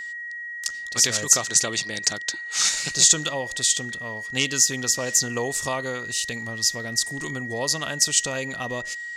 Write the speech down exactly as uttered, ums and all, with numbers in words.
Und der Flughafen ist, glaube ich, mehr intakt. Das stimmt auch, das stimmt auch. Nee, deswegen, das war jetzt eine Low-Frage. Ich denke mal, das war ganz gut, um in Warzone einzusteigen, aber